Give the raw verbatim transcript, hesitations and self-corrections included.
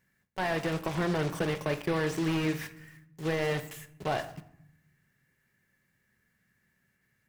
bioidentical hormone clinic like yours leave with what?